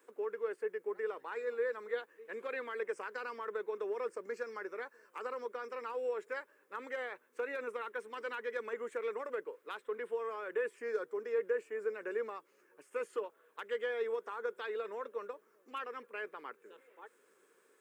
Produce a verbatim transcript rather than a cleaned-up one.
ಕೋರ್ಟಿಗೂ S I T ಕೊಟ್ಟಿಲ್ಲ, ಬಾಯಲ್ಲಿ ನಮಗೆ ಎನ್ಕ್ವೈರಿ ಮಾಡ್ಲಿಕ್ಕೆ ಸಹಕಾರ ಮಾಡಬೇಕು ಅಂತ ಓರಲ್ ಸಬ್ಮಿಷನ್ ಮಾಡಿದ್ರೆ ಅದರ ಮುಖಾಂತರ ನಾವು ಅಷ್ಟೇ ನಮಗೆ ಸರಿ ಅನ್ನಿಸ್ತಾರೆ. ಅಕಸ್ಮಾತ್ ಆಕೆಗೆ ಮೈಗೆ ಹುಷಾರಿಲ್ಲ ನೋಡಬೇಕು. Last twenty four days twenty eight days she's ಇನ್ ಡೆಲಿಮಾ ಸ್ಟ್ರೆಸ್ಸು ಆಕೆಗೆ ಇವತ್ತು ಆಗುತ್ತಾ ಇಲ್ಲ ನೋಡಿಕೊಂಡು ಮಾಡೋಣ ಪ್ರಯತ್ನ ಮಾಡ್ತೀವಿ.